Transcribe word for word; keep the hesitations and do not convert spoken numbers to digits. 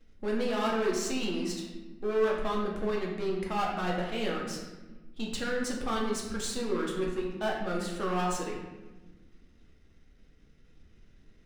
When the otter is seized, or upon the point of being caught by the hounds, he turns upon his pursuers with the utmost ferocity.